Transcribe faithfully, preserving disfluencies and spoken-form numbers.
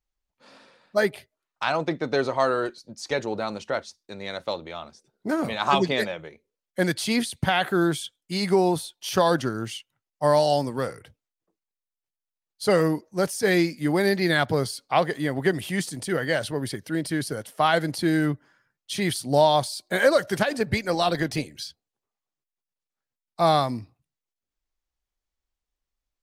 Like, I don't think that there's a harder schedule down the stretch in the N F L, to be honest. No. I mean, how can that be? And the Chiefs, Packers, Eagles, Chargers are all on the road. So let's say you win Indianapolis. I'll get, you know, we'll give them Houston too, I guess. What do we say? Three and two. So that's five and two. Chiefs loss. And, and look, the Titans have beaten a lot of good teams. Um,